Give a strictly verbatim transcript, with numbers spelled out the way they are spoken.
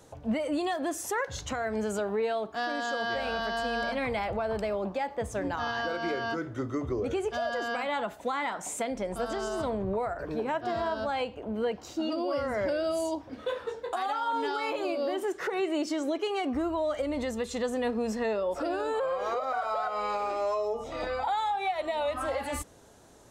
The, you know, the search terms is a real crucial uh, thing yeah. for Team Internet, whether they will get this or not. You gotta be a good Googler. Because you can't uh, just write out a flat out sentence. That uh, just doesn't work. You have to uh, have like the key who words. Who is who? I don't know. Oh wait, who. This is crazy. She's looking at Google Images, but she doesn't know who's who. Who? Oh, oh yeah, no, it's a, it's a